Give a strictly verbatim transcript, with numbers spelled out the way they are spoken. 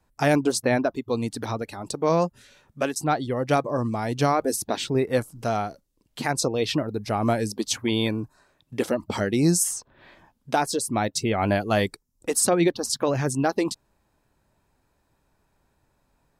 I understand that people need to be held accountable, but it's not your job or my job, especially if the cancellation or the drama is between different parties. That's just my tea on it. Like, it's so egotistical. It has nothing to